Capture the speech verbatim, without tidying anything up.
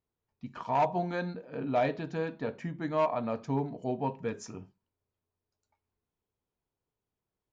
Die Grabungen leitete der Tübinger Anatom Robert Wetzel.